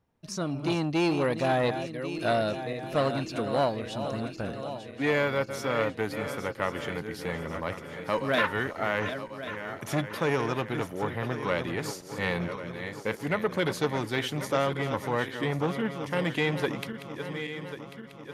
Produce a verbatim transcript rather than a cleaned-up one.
Some D and D where a guy uh, fell against a wall or something. But... Yeah, that's uh, business that I probably shouldn't be saying on the mic. However, I did play a little bit of Warhammer Gladius, and if you've never played a Civilization-style game, a four X game, those are kind of games that you can...